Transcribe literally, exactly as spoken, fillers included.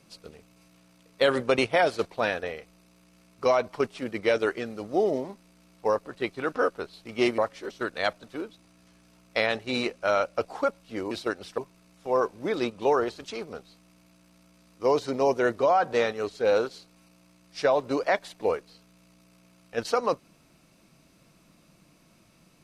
destiny. Everybody has a plan A. God put you together in the womb for a particular purpose. He gave you structure, certain aptitudes, and He uh, equipped you with certain structure for really glorious achievements. Those who know their God, Daniel says, shall do exploits. And some of